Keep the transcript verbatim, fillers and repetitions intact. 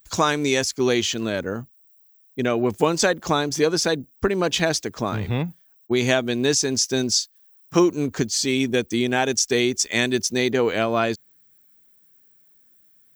climb the escalation ladder. You know, if one side climbs, the other side pretty much has to climb. Mm-hmm. We have, in this instance, Putin could see that the United States and its NATO allies